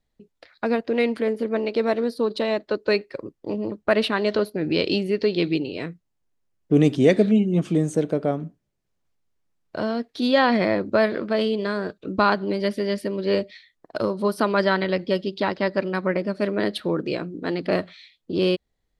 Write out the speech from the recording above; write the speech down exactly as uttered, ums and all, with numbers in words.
अगर तूने इन्फ्लुएंसर बनने के बारे में सोचा है तो तो एक हम्म, परेशानी तो उसमें भी है, इजी तो ये भी नहीं है। तूने किया कभी इन्फ्लुएंसर का काम? अ, किया है पर वही ना, बाद में जैसे जैसे मुझे अ, वो समझ आने लग गया कि क्या क्या करना पड़ेगा, फिर मैंने छोड़ दिया। मैंने कहा ये